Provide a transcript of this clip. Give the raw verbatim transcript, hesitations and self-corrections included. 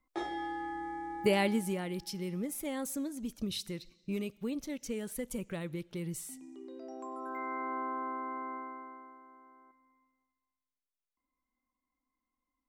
Değerli ziyaretçilerimiz, seansımız bitmiştir. Unique Winter Tales'e tekrar bekleriz.